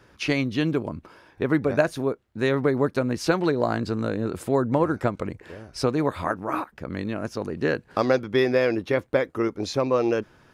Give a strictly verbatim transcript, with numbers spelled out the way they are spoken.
change into them. Everybody, yeah. that's what they, everybody worked on the assembly lines in the, you know, the Ford Motor Company. Yeah. So they were hard rock. I mean, you know, that's all they did. I remember being there in the Jeff Beck group, and someone had